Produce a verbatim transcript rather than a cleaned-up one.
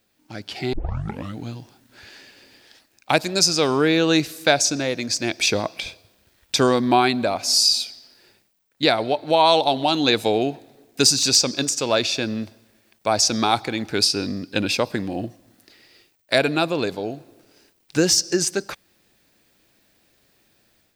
I can or I will. I think this is a really fascinating snapshot to remind us, yeah, while on one level, this is just some installation by some marketing person in a shopping mall, at another level, this is the